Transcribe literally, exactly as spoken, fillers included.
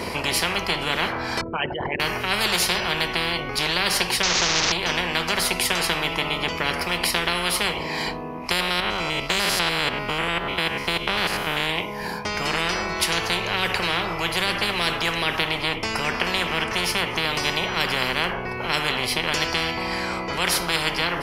કે સમિતિ દ્વારા આ જાહેરાત આવેલી છે અને તે જિલ્લા શિક્ષણ સમિતિ અને નગર શિક્ષણ સમિતિની જે પ્રાથમિક શાળાઓ છે તેમાં ધોરણ છ થી આઠમાં ગુજરાતી માધ્યમ માટેની જે ઘટની ભરતી છે તે અંગેની આ જાહેરાત આવેલી છે અને તે વર્ષ બે હજાર